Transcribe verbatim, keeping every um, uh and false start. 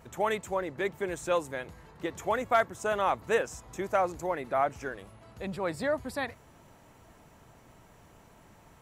The twenty twenty Big Finish sales event. Get twenty-five percent off this two thousand twenty Dodge Journey. Enjoy zero percent